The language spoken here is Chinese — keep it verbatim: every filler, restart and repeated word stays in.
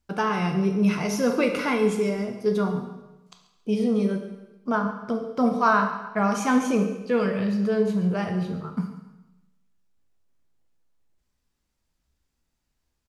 不大呀，你你还是会看一些这种迪士尼的漫动动画，然后相信这种人是真的存在的，是吗？